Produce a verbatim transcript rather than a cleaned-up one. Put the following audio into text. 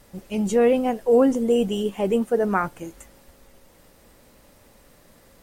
injuring an old lady heading for the market.